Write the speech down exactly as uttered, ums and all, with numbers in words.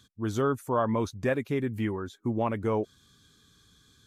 reserved for our most dedicated viewers who want to go